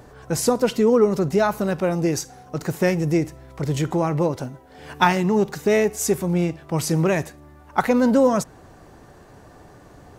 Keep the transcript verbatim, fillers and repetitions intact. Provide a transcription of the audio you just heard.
Dhe sot është i ulur në të djathën e Perëndis, do të kthehej një ditë për të gjykuar botën. Ai nuk do të kthehet si fëmijë, por si mbret. A ke menduar